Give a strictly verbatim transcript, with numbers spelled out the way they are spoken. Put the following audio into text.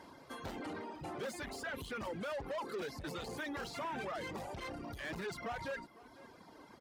This exceptional male vocalist is a singer-songwriter, and his project